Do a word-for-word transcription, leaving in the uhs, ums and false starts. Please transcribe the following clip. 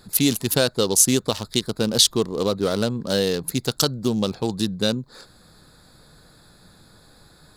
في التفاتة بسيطة حقيقة، أشكر راديو علم، في تقدم ملحوظ جدا